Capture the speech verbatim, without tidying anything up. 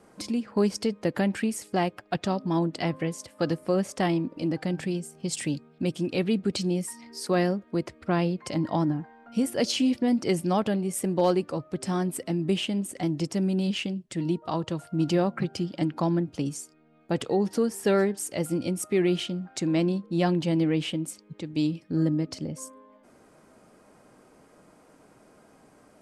hoisted the country's flag atop Mount Everest for the first time in the country's history, making every Bhutanese swell with pride and honor. His achievement is not only symbolic of Bhutan's ambitions and determination to leap out of mediocrity and commonplace, but also serves as an inspiration to many young generations to be limitless.